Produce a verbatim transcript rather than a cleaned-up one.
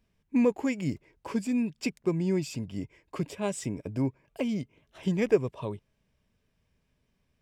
ꯃꯈꯣꯏꯒꯤ ꯈꯨꯖꯤꯟ ꯆꯤꯛꯄ ꯃꯤꯑꯣꯏꯁꯤꯡꯒꯤ ꯈꯨꯠꯁꯥꯁꯤꯡ ꯑꯗꯨ ꯑꯩ ꯍꯩꯅꯗꯕ ꯐꯥꯎꯏ꯫